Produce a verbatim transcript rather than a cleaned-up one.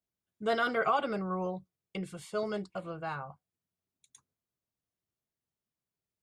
Then under Ottoman rule, in fulfillment of a vow.